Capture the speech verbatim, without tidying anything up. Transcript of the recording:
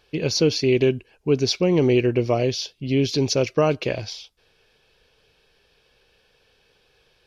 associated with the swingometer device used in such broadcasts.